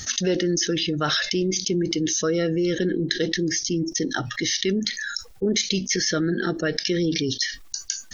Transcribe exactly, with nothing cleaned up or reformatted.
werden solche Wachdienste mit den Feuerwehren und Rettungsdiensten abgestimmt und die Zusammenarbeit geregelt.